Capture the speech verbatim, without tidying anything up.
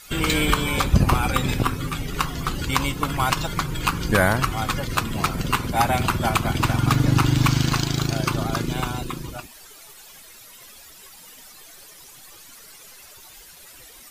Di kemarin sini tuh macet, ya. Macet semua. Sekarang udah nggak ada macet. Uh, soalnya liburan.